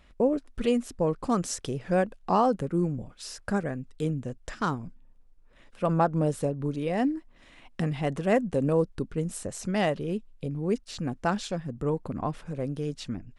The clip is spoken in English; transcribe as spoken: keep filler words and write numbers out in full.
Old Prince Bolkonsky heard all the rumors current in the town from Mademoiselle Bourienne, and had read the note to Princess Mary in which Natasha had broken off her engagement.